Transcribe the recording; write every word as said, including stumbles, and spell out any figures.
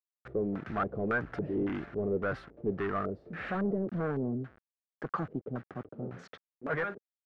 from my comment to be one of the best midday runners. Find out more on the Coffee Club podcast. Okay.